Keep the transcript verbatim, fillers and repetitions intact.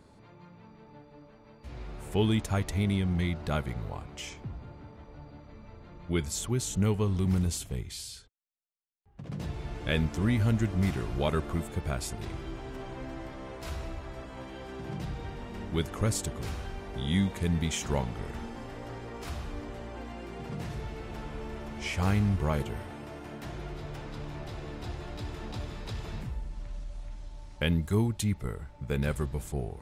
Fully titanium-made diving watch with Swiss Nova luminous face and three hundred meter waterproof capacity. With Cresticle, you can be stronger. Shine brighter. And go deeper than ever before.